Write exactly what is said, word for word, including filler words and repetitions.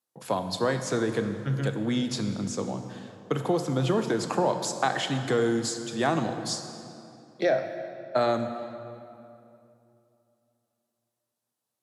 farms, right? So they can mm-hmm. get wheat and, and so on. But of course, the majority of those crops actually goes to the animals. Yeah. Um,